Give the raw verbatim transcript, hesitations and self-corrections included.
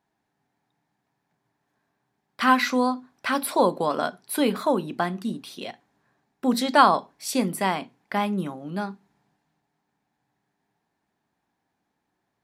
他说他错过了最后一班地铁，不知道现在该牛呢。